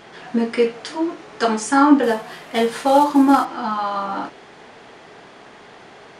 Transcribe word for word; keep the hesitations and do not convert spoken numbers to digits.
mais que tout ensemble, elles forment euh,